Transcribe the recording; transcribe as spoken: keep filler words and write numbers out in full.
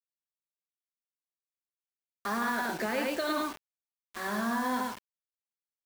ああ、外観。ああ。